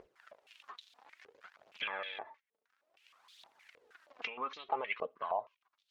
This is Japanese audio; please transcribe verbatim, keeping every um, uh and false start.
動物のために買った？